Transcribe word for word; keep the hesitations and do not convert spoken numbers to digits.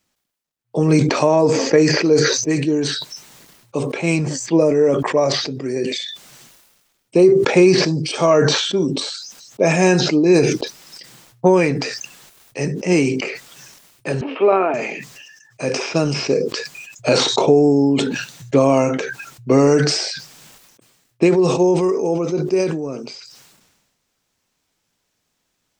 Only tall, faceless figures of pain flutter across the bridge. They pace in charred suits. The hands lift, point, and ache, and fly at sunset as cold, dark birds. They will hover over the dead ones,